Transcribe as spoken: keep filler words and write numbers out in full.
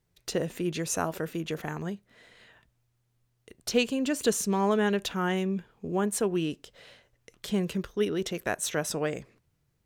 to feed yourself or feed your family. Taking just a small amount of time once a week can completely take that stress away.